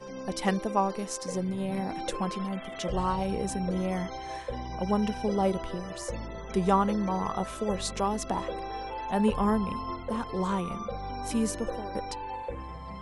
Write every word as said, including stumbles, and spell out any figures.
A tenth of August is in the air, a twenty-ninth of July is in the air. A wonderful light appears. The yawning maw of force draws back, and the army, that lion, sees before it